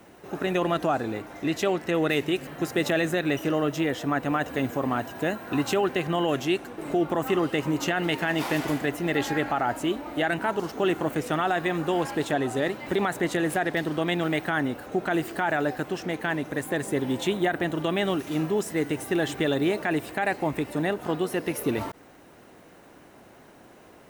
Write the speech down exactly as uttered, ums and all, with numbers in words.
Cuprinde următoarele: liceul teoretic cu specializările filologie și matematică informatică, liceul tehnologic cu profilul tehnician mecanic pentru întreținere și reparații, iar în cadrul școlii profesionale avem două specializări. Prima specializare pentru domeniul mecanic cu calificarea lăcătuș mecanic prestări servicii, iar pentru domeniul industrie textilă și pielărie calificarea confecționel produse textile.